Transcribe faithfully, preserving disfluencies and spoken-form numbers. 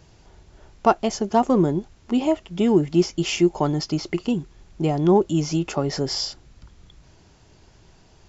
but as a government we have to deal with this issue honestly speaking there are no easy choices